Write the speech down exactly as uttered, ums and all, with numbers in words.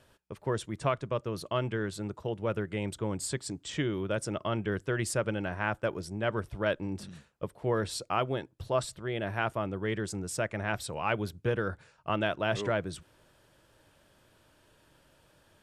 Of course, we talked about those unders in the cold weather games going six and two. That's an under. thirty-seven and a half. That was never threatened. Mm. Of course, I went plus three and a half on the Raiders in the second half, so I was bitter on that last Ooh. drive as well.